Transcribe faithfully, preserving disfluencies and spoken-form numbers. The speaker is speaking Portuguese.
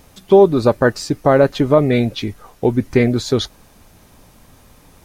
todos a participar ativamente, obtendo seus